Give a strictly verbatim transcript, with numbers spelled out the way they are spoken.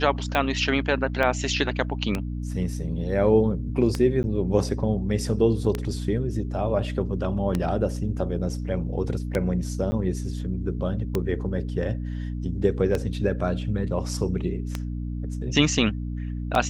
já buscar no streaming pra, pra assistir daqui a pouquinho. Sim, sim. É o, inclusive, você como mencionou os outros filmes e tal, acho que eu vou dar uma olhada, assim, tá vendo as pré, outras Premonição e esses filmes do Pânico, ver como é que é, e depois a gente debate melhor sobre eles. Sim, sim. Assim,